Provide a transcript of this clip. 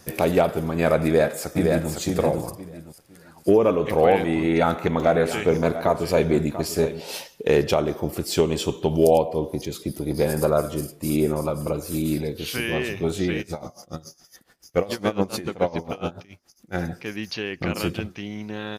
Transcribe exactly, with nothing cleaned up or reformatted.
tagliato in maniera diversa, quindi diversa, non si trova. Ora lo trovi anche magari al supermercato, sai, vedi queste eh, già le confezioni sottovuoto che c'è scritto che viene dall'Argentina o dal Brasile, queste sì, cose così, sì. Esatto. Però io non si trova, eh, che dice carne argentina,